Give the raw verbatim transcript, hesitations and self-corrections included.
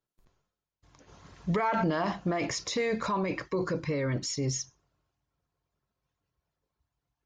Radner makes two comic book appearances.